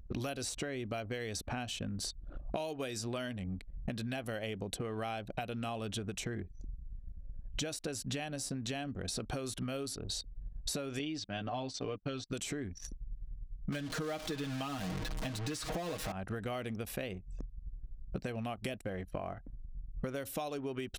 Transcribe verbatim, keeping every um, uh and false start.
led astray by various passions, always learning and never able to arrive at a knowledge of the truth. Just as Jannes and Jambres opposed Moses, so these men also opposed the truth, men corrupted in mind and disqualified regarding the faith. But they will not get very far, for their folly will be